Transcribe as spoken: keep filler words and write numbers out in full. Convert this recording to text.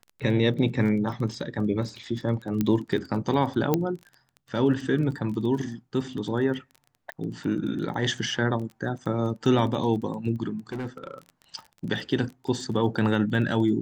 كان يا ابني كان أحمد السقا كان بيمثل فيه، فاهم؟ كان دور كده، كان طلع في الأول، في أول الفيلم كان بدور طفل صغير، وفي ال- عايش في الشارع وبتاع، فطلع بقى وبقى مجرم وكده، فبيحكي لك القصة بقى، وكان غلبان قوي